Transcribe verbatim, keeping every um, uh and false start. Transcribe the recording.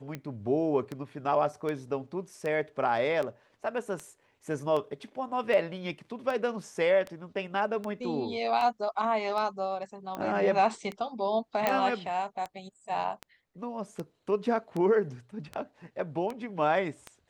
muito boa, que no final as coisas dão tudo certo pra ela. Sabe essas, essas no... é tipo uma novelinha que tudo vai dando certo e não tem nada muito. Sim, eu adoro. Ai, eu adoro essas Ah, novelinhas é... assim, é tão bom pra Não, é. relaxar, pra pensar. Nossa, tô de acordo. Tô de... a- É bom demais.